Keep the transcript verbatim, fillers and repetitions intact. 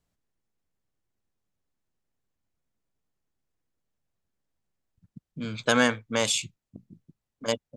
مم. تمام، ماشي. ماشي.